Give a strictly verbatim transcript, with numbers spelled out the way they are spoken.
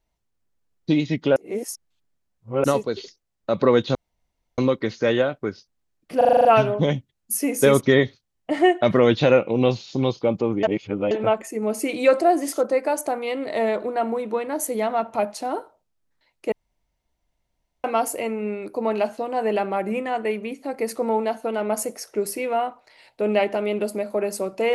Sí, sí, claro. Es, Ahora no, sí, pues aprovechando que esté allá, pues claro, sí, sí, tengo sí. que aprovechar unos, unos cuantos días. Dices, ahí El está. máximo, sí. Y otras discotecas también, eh, una muy buena se llama Pacha, que está más en, como en la zona de la Marina de Ibiza, que es como una zona más exclusiva, donde hay también los mejores hoteles.